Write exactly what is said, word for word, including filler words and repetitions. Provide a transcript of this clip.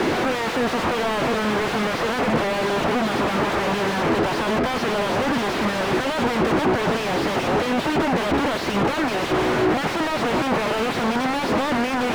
Podría ser intenso y temperaturas sin cambios, máximas de cinco grados y mínimas de menos